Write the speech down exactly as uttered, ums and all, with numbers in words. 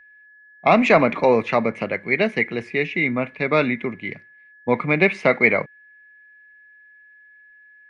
ამჟამად ყოველ შაბათსა და კვირას ეკლესიაში იმართება ლიტურგია, მოქმედებს საკვირაო.